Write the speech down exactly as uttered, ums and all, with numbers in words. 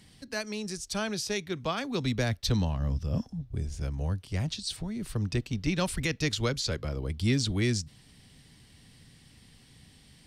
That means it's time to say goodbye. We'll be back tomorrow, though, with uh, more gadgets for you from Dickie D. Don't forget Dick's website, by the way, Giz Wiz.